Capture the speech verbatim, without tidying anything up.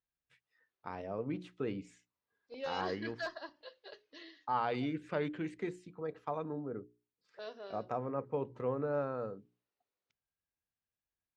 Aí é o Rich Place. Yeah. Aí eu, aí foi aí que eu esqueci como é que fala número. Ela Aham. tava na poltrona